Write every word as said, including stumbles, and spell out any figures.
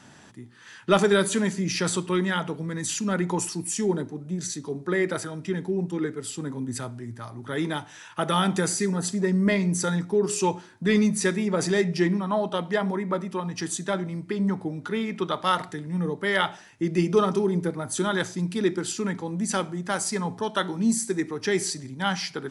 La Federazione Fisci ha sottolineato come nessuna ricostruzione può dirsi completa se non tiene conto delle persone con disabilità. L'Ucraina ha davanti a sé una sfida immensa. Nel corso dell'iniziativa si legge in una nota: abbiamo ribadito la necessità di un impegno concreto da parte dell'Unione Europea e dei donatori internazionali affinché le persone con disabilità siano protagoniste dei processi di rinascita del